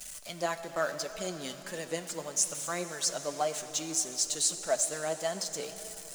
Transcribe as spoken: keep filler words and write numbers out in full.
in Doctor Barton's opinion, could have influenced the framers of the life of Jesus to suppress their identity.